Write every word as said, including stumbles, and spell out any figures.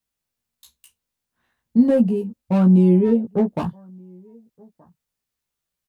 Nne gị ọ na-ere ụkwa?